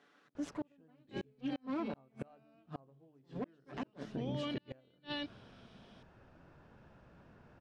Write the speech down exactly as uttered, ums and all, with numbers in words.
This quarter made you how God, how the Holy Spirit together.